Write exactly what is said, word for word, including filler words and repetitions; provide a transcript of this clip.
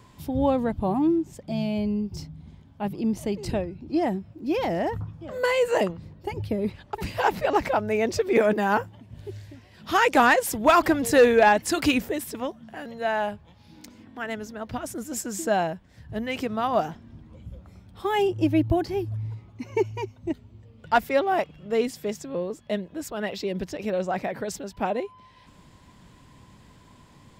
Four rip-ons and I've M C'd two. Yeah, yeah. yeah. Amazing. Thank you. I feel like I'm the interviewer now. Hi guys, welcome to uh, Tuki Festival, and uh, my name is Mel Parsons. This is uh, Anika Moa. Hi everybody. I feel like these festivals, and this one actually in particular, is like our Christmas party.